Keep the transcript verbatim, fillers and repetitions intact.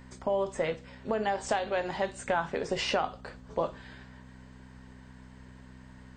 supportive. When I started wearing the headscarf, it was a shock, but